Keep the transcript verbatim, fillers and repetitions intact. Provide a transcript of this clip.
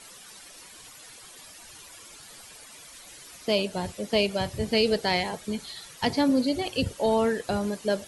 सही बात है, सही बात है, सही बताया आपने। अच्छा मुझे ना एक और अ, मतलब